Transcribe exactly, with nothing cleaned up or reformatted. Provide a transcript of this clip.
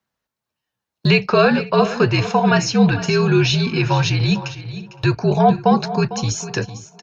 L'école offre des formations de théologie évangélique de courant pentecôtiste.